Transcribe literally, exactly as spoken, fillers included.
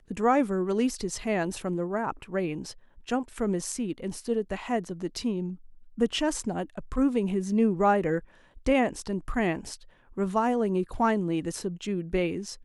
The driver released his hands from the wrapped reins, jumped from his seat, and stood at the heads of the team. The chestnut, approving his new rider, danced and pranced, reviling equinely the subdued bays.